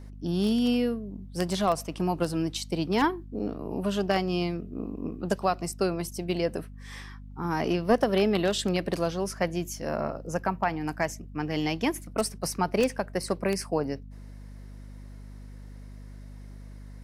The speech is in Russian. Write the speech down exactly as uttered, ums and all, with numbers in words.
И задержалась таким образом на четыре дня в ожидании адекватной стоимости билетов. И в это время Леша мне предложил сходить за компанию на кастинг в модельное агентство, просто посмотреть, как это все происходит.